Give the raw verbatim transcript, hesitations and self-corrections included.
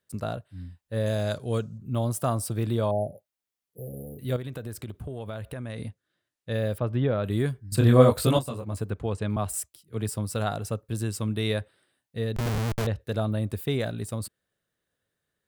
sånt där. Mm. Eh, och någonstans så ville jag, eh, jag ville inte att det skulle påverka mig. Eh, fast det gör det ju. Mm. Så det var ju också någonstans att man sätter på sig en mask och liksom så här. Så att precis som det är eh, rätt eller andra inte fel. Liksom.